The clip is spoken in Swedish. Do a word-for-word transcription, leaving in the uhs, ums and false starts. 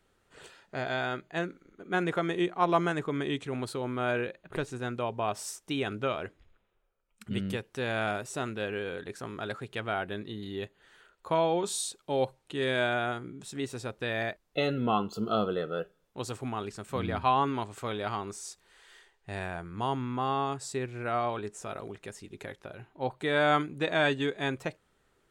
Uh, en människa med y- alla människor med Y-kromosomer plötsligt en dag bara stendör. Mm. Vilket uh, sänder liksom, eller skickar världen i kaos. Och uh, så visar sig att det är en man som överlever. Och så får man liksom följa mm. han, man får följa hans uh, mamma, syrra och lite sådär olika sidokaraktärer. Och uh, det är ju en teck